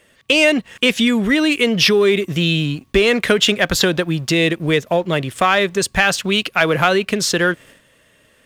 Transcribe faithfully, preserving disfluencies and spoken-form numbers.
And if you really enjoyed the band coaching episode that we did with Alt ninety-five this past week, I would highly consider